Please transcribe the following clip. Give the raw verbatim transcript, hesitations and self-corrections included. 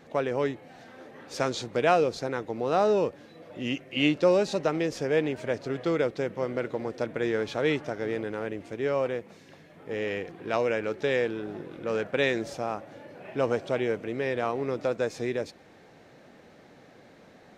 cuales hoy se han superado, se han acomodado y, y todo eso también se ve en infraestructura. Ustedes pueden ver cómo está el predio de Bellavista, que vienen a ver inferiores, eh, la obra del hotel, lo de prensa, los vestuarios de primera. Uno trata de seguir así.